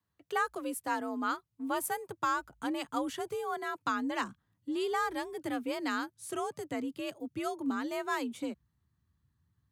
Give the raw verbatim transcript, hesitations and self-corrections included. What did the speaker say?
કેટલાક વિસ્તારોમાં, વસંત પાક અને ઔષધિઓના પાંદડા લીલા રંગદ્રવ્યના સ્રોત તરીકે ઉપયોગમાં લેવાય છે.